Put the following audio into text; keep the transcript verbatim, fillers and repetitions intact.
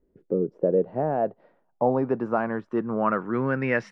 boats that it had, only the designers didn't want to ruin the aesthetic